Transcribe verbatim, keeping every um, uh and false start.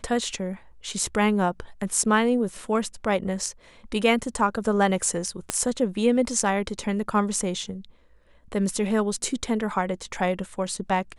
touched her, she sprang up, and smiling with forced brightness, began to talk of the Lennoxes with such a vehement desire to turn the conversation, that Mister Hale was too tender-hearted to try to force it back